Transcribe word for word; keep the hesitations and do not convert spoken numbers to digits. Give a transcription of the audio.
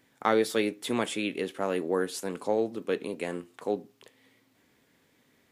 Obviously, too much heat is probably worse than cold, but again, cold